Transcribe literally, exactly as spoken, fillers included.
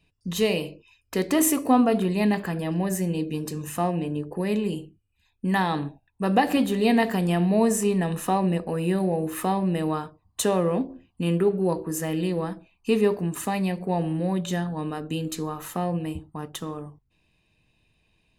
Je, tetesi kwamba Juliana Kanyamozi ni binti mfalme ni kweli? Naam, babake Juliana Kanyamozi na Mfalme Oyo wa ufalme wa Toro ni ndugu wa kuzaliwa, hivyo kumfanya kuwa mmoja wa mabinti wa wafalme wa Toro.